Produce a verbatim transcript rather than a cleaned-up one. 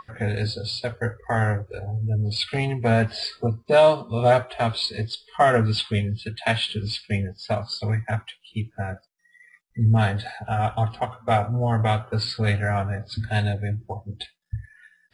is a separate part of the, than the screen, but with Dell laptops, it's part of the screen. It's attached to the screen itself, so we have to keep that in mind. Uh, I'll talk about more about this later on. It's kind of important.